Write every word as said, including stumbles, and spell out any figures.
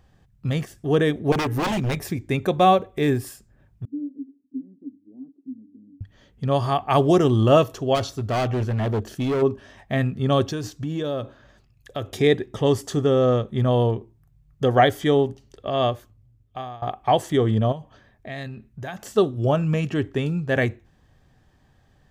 makes what it what it really makes me think about is, you know, how I would have loved to watch the Dodgers in Ebbets Field, and you know, just be a a kid close to the, you know, the right field uh, uh outfield, you know. And that's the one major thing that I